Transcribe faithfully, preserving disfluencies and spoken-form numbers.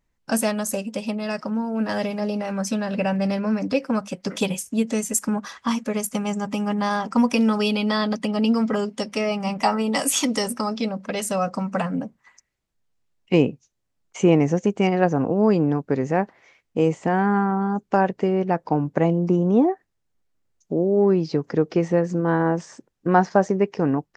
O sea, no sé, te genera como una adrenalina emocional grande en el momento y como que tú quieres. Y entonces es como, ay, pero este mes no tengo nada, como que no viene nada, no tengo ningún producto que venga en camino. Y entonces como que uno por eso va comprando. Sí, sí, en eso sí tienes razón. Uy, no, pero esa, esa parte de la compra en línea, uy, yo creo que esa es más, más fácil de que uno